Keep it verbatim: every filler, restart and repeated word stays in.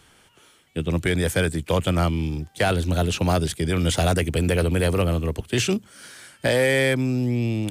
για τον οποίο ενδιαφέρεται η Tottenham και άλλες μεγάλες ομάδες και δίνουν σαράντα και πενήντα εκατομμύρια ευρώ για να τον αποκτήσουν. Ε,